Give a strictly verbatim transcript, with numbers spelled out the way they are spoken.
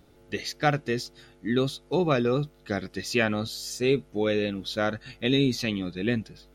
Descartes, los óvalos cartesianos se pueden usar en el diseño de lentes.